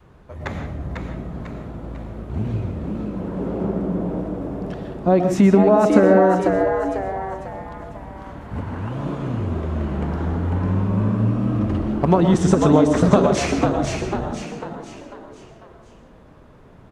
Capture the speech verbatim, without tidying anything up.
I can see the water. I'm not used to such a long clutch.